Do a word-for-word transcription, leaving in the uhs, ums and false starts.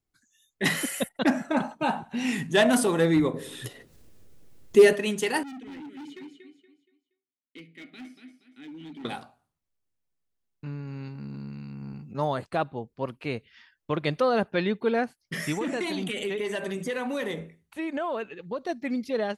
Ya no sobrevivo. ¿Te atrincherás dentro del edificio? ¿Escapás a algún otro lado? Mm, no, escapo. ¿Por qué? Porque en todas las películas, si vos te El que, el que atrincheras. se atrinchera muere. Sí, no, vos te atrincheras